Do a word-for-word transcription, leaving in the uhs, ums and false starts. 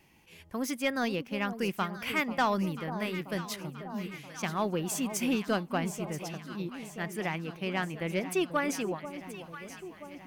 同时间呢，也可以让对方看到你的那一份诚意，想要维系这一段关系的诚意，那自然也可以让你的人际关系往前。